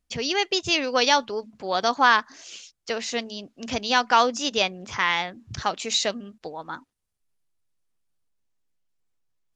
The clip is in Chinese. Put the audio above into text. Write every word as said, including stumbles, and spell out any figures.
求，因为毕竟如果要读博的话，就是你你肯定要高绩点，你才好去升博嘛。